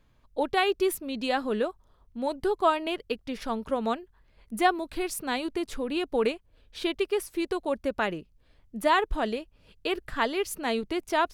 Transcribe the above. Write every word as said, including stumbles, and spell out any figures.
Otitis media হল মধ্যকর্ণের একটি সংক্রমণ যা মুখের স্নায়ুতে ছড়িয়ে পড়ে সেটিকে স্ফীত করতে পারে, যার ফলে এর খালের স্নায়ুতে চাপ সৃষ্টি হয়।